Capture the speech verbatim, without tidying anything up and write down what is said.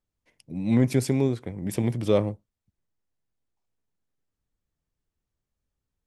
Um momentinho sem música. Isso é muito bizarro.